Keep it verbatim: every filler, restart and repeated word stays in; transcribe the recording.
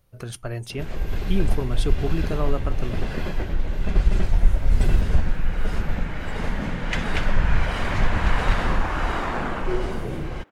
transparència i informació pública del Departament.